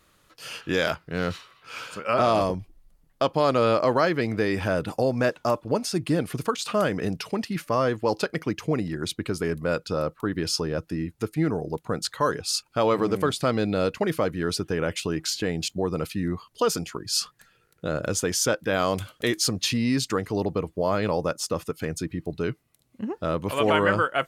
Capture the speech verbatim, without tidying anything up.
Yeah, yeah. Like, um, upon uh, arriving, they had all met up once again for the first time in twenty-five, well, technically twenty years, because they had met uh, previously at the, the funeral of Prince Carius. However, mm. the first time in uh, twenty-five years that they had actually exchanged more than a few pleasantries. Uh, as they sat down, ate some cheese, drank a little bit of wine, all that stuff that fancy people do. Mm-hmm. Uh, before, I remember, uh,